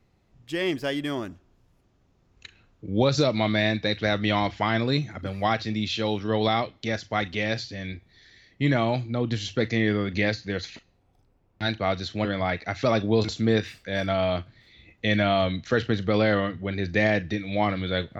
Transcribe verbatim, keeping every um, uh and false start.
James, how you doing? What's up, my man? Thanks for having me on finally. I've been watching these shows roll out guest by guest, and, you know, no disrespect to any of the guests. There's fine, but I was just wondering, like, I felt like Will Smith and uh in um Fresh Prince of Bel-Air when his dad didn't want him. He was like,